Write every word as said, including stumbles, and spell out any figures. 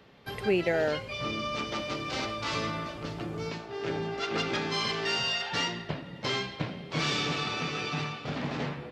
Twitter.